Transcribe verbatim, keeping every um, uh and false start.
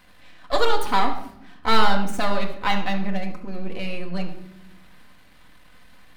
A little tough, um, so if I'm, I'm going to include a link